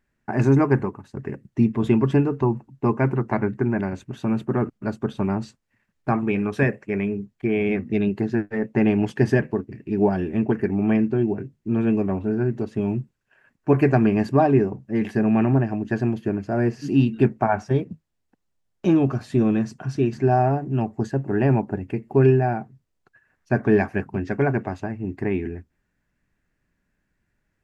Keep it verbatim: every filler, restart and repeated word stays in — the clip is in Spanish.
Eso es lo que toca, o sea, te- tipo cien por ciento to- toca tratar de entender a las personas, pero las personas también, no sé, tienen que, tienen que ser, tenemos que ser, porque igual en cualquier momento, igual nos encontramos en esa situación, porque también es válido. El ser humano maneja muchas emociones a veces y que pase en ocasiones así aislada no fuese problema, pero es que con la, o sea, con la frecuencia con la que pasa es increíble.